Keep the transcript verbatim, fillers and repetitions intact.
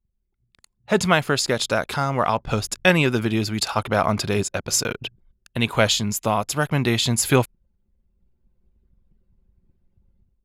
Head to my first sketch dot com where I'll post any of the videos we talk about on today's episode. Any questions, thoughts, recommendations, feel free